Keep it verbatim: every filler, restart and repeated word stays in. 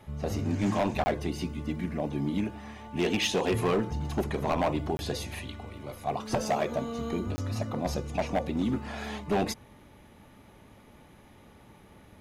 Ça, c'est une, une grande caractéristique du début de l'an deux mille. Les riches se révoltent, ils trouvent que vraiment les pauvres, ça suffit, quoi. Il va falloir que ça s'arrête un petit peu parce que ça commence à être franchement pénible. Donc,